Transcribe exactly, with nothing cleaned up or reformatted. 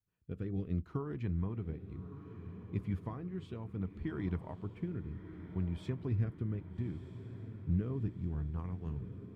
that they will encourage and motivate you. If you find yourself in a period of opportunity when you simply have to make do, know that you are not alone.